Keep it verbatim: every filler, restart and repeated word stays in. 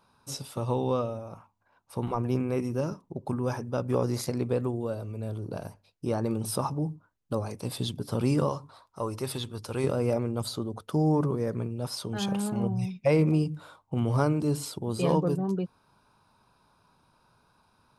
بس فهو فهم عاملين النادي ده، وكل واحد بقى بيقعد يخلي باله من ال يعني من صاحبه. لو هيتقفش بطريقة أو يتقفش بطريقة يعمل نفسه دكتور ويعمل نفسه مش عارف اه، محامي ومهندس يعني كلهم وظابط.